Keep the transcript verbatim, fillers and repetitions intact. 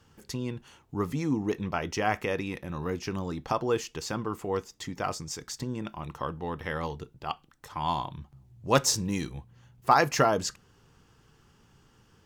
fifteen, review written by Jack Eddy and originally published December fourth, two thousand sixteen on cardboard herald dot com. What's new? Five Tribes